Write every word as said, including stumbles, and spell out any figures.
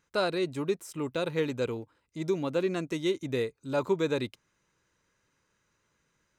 ವಕ್ತಾರೆ Judith Sluiter ಹೇಳಿದರು, ಇದು ಮೊದಲಿನಂತೆಯೇ ಇದೆ, ಲಘು ಬೆದರಿಕೆ.